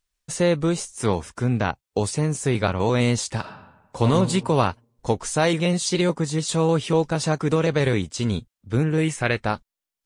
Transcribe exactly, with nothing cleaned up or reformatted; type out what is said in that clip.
性物質を含んだ汚染水が漏洩した。この事故は、国際原子力事象評価尺度レベルいちに分類された。